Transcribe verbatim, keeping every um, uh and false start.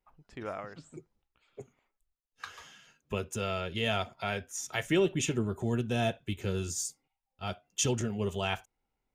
two hours. But uh, yeah, I, it's, I feel like we should have recorded that because uh, children would have laughed